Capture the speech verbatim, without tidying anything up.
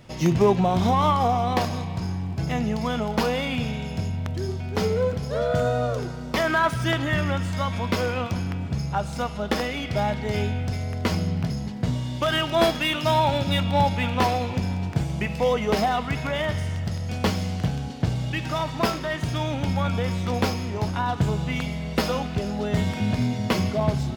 You broke my heart and you went away. And I sit here and suffer, girl. I suffer day by day. But it won't be long, it won't be long before you have regrets. Because one day soon, one day soon, your eyes will be soaking wet. Because